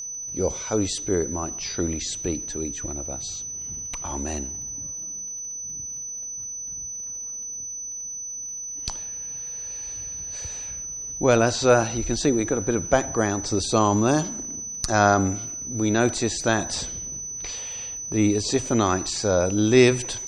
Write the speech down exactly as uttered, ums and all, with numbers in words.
your Holy Spirit might truly speak to each one of us. Amen. Well, as uh, you can see, we've got a bit of background to the psalm there. Um, we notice that the Ziphionites uh, lived